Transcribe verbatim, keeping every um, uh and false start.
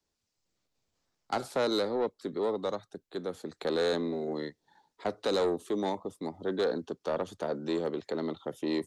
عارفة اللي هو بتبقي واخدة راحتك كده في الكلام، وحتى لو في مواقف محرجة انت بتعرفي تعديها بالكلام الخفيف.